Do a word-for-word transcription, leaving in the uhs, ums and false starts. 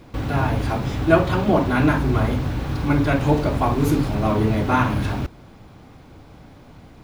ได้ครับแล้วทั้งหมดนั้นนะคุณไหมมันกระทบกับความรู้สึกของเรายังไงบ้างครับ